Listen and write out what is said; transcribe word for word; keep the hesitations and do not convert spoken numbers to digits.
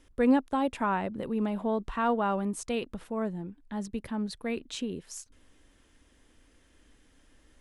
Bring up thy tribe, that we may hold powwow in state before them, as becomes great chiefs.